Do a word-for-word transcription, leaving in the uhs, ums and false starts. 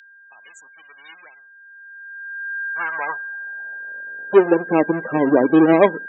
อ่านหนังสือพิมพ์วันนี้ยังอ่านไหมเรื่องนั้นกลายเป็นข่าวใหญ่ไปแล้ว